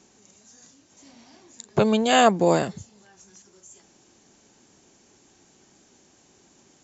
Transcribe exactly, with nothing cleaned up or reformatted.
поменяй обои